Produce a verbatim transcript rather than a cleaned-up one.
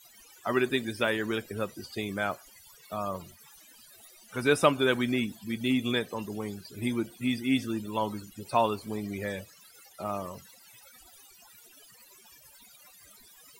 I really think that Zaire really can help this team out. Um, because there's something that we need. We need length on the wings, and he would he's easily the longest, the tallest wing we have. Um,